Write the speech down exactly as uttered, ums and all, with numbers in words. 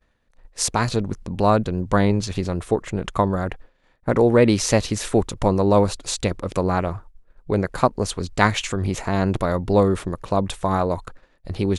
spattered with the blood and brains of his unfortunate comrade, had already set his foot upon the lowest step of the ladder, when the cutlass was dashed from his hand by a blow from a clubbed firelock, and he was